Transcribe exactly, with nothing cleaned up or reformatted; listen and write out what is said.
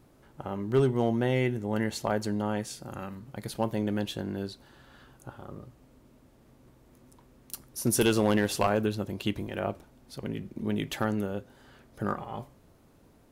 Um, really well made. The linear slides are nice. Um, I guess one thing to mention is um, since it is a linear slide, there's nothing keeping it up. So when you when you turn the printer off,